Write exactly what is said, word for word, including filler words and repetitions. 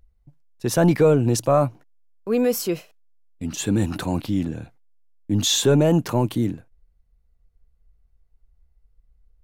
C'est ça, Nicole, n'est-ce pas? Oui, monsieur. Une semaine tranquille. Une semaine tranquille.